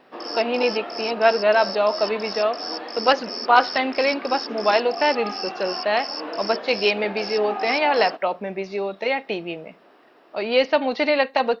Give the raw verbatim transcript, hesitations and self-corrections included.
कहीं नहीं दिखती है। घर घर आप जाओ, कभी भी जाओ तो बस पास टाइम के लिए इनके पास मोबाइल होता है, रील्स चलता है, और बच्चे गेम में बिजी होते हैं या लैपटॉप में बिजी होते हैं या टीवी में। और ये सब मुझे नहीं लगता